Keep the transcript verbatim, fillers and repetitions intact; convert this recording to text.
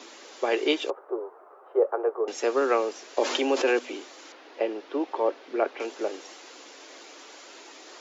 By the age of two, she had undergone several rounds of chemotherapy and two cord blood transplants.